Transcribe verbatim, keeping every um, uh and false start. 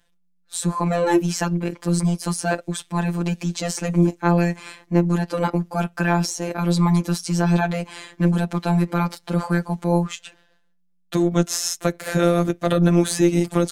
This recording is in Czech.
Suchomilné výsadby, to zní, co se úspory vody týče, slibně, ale nebude to na úkor krásy a rozmanitosti zahrady, nebude potom vypadat trochu jako poušť. To vůbec tak vypadat nemusí, konec